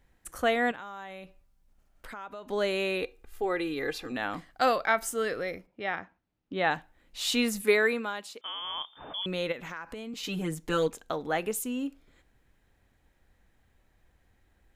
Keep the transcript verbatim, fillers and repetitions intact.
Claire and I probably forty years from now. Oh, absolutely. Yeah. Yeah. She's very much made it happen. She has built a legacy.